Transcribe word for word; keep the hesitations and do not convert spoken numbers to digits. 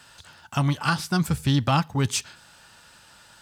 and we asked them for feedback, which